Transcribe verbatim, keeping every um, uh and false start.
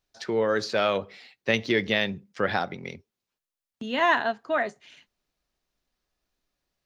tour. So thank you again for having me. Yeah, of course.